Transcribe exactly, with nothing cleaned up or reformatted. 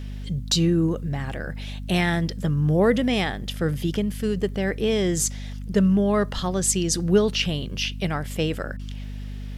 do matter. And the more demand for vegan food that there is, the more policies will change in our favor.